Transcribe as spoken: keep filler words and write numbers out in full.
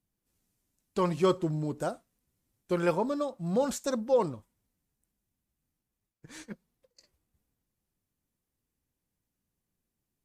τον γιο του Μούτα, τον λεγόμενο Monster Bono.